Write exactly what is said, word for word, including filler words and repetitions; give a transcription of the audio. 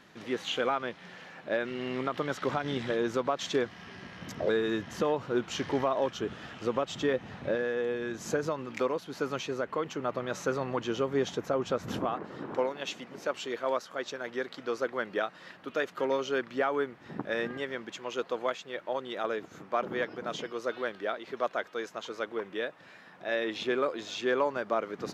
Dwie strzelamy. Natomiast kochani, zobaczcie, co przykuwa oczy. Zobaczcie, sezon dorosły, sezon się zakończył, natomiast sezon młodzieżowy jeszcze cały czas trwa. Polonia Świdnica przyjechała, słuchajcie, na gierki do Zagłębia. Tutaj w kolorze białym, nie wiem, być może to właśnie oni, ale w barwie jakby naszego Zagłębia i chyba tak, to jest nasze Zagłębie. Zielone barwy to